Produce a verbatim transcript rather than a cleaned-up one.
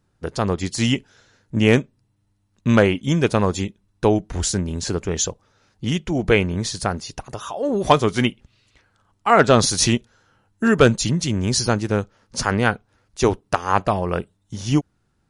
的战斗机之一，连美英的战斗机都不是宁氏的对手，一度被宁氏战机打得毫无还手之力。二战时期，日本仅仅宁氏战机的产量就达到了一